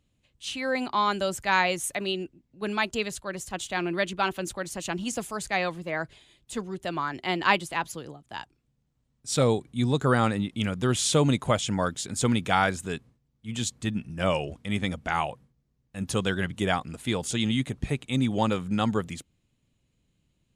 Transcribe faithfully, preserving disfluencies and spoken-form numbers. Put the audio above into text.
cheering on those guys. I mean, when Mike Davis scored his touchdown, when Reggie Bonnafon scored his touchdown, he's the first guy over there to root them on, and I just absolutely love that. So you look around and, you know, there's so many question marks and so many guys that you just didn't know anything about until they're going to get out in the field. So, you know, you could pick any one of number of these